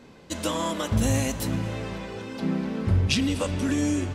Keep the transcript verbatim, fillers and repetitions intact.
Dans ma tête, je n'y vois plus.